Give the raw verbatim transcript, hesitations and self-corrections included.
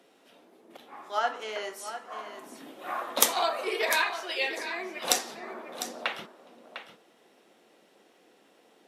Love is... Love is... Oh, you're actually answering the question?